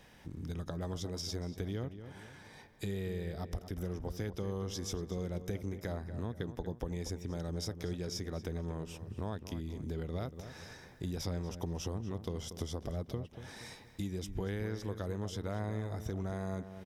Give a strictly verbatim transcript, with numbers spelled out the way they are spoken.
de lo que hablamos en la sesión anterior, eh, a partir de los bocetos y sobre todo de la técnica, ¿no?, que un poco poníais encima de la mesa, que hoy ya sí que la tenemos, ¿no?, aquí de verdad, y ya sabemos cómo son, ¿no?, todos estos aparatos. Y después lo que haremos será hacer una